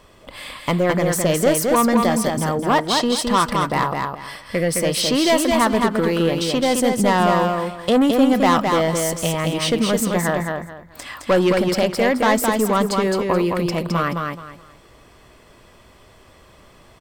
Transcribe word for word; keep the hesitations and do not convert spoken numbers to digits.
And they're going to say, this woman doesn't know what she's talking about. They're going to say, she doesn't have a degree, and she doesn't know anything about this, and you shouldn't listen to her. Well, you can take their advice if you want to, or you can take mine.